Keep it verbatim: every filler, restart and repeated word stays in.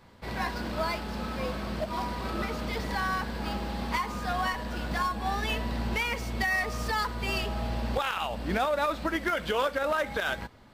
Flashing lights for me. It was for Mister Softy. S O F T double E. Mister Softy. Wow, you know, that was pretty good, George. I like that.